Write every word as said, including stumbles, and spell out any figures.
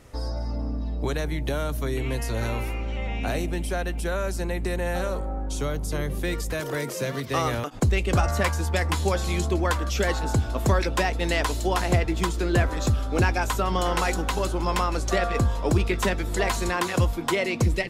What have you done for your mental health? I even tried the drugs and they didn't help. Short-term fix that breaks everything uh, up. Thinking about Texas, back when Portia used to work the treasures. Or further back than that, before I had the Houston leverage. When I got summer on Michael Kors with my mama's debit. A week of tempered flexing, I never forget it, cause that